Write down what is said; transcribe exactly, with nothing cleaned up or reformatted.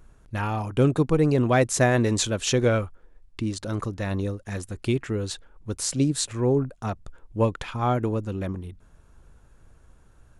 "Now, don't go putting in white sand instead of sugar," teased Uncle Daniel as the caterers, with sleeves rolled up, worked hard over the lemonade.